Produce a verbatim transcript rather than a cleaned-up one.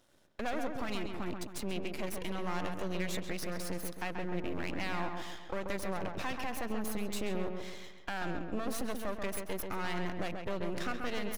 that was a poignant point to me, because in a lot of the leadership resources I've been reading right now, or there's a lot of podcasts I'm listening to, um, most of the focus is on like building confidence